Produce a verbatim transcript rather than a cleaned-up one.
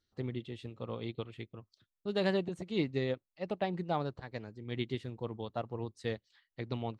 Meditation করো, এই করো সেই করো। তো দেখা যাইতেছে কি যে এত টাইম কিন্তু আমাদের থাকে না যে মেডিটেশন করব, তারপর হচ্ছে একদম মনকে